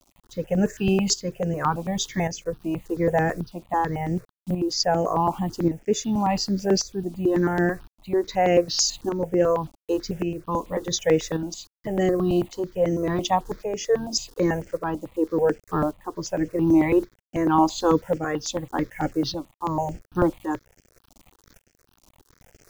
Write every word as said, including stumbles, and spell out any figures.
take in the fees, take in the auditor's transfer fee, figure that and take that in. We sell all hunting and fishing licenses through the D N R, deer tags, snowmobile, A T V, boat registrations. And then we take in marriage applications and provide the paperwork for couples that are getting married, and also provide certified copies of all birth, death,